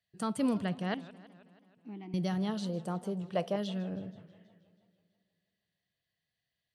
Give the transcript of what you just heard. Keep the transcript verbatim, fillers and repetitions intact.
Teinter mon plaquage. Heu, l'année dernière, j'ai teinté du plaquage, heu